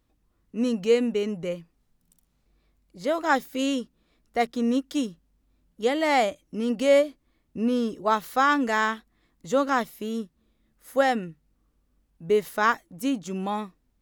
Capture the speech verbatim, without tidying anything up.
nigembende geografi tekiniki yele nige ni wafanga geografi fuem befa di jumon